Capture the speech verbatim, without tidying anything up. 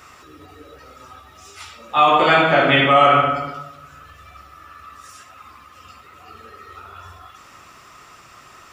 अवकलन करने पर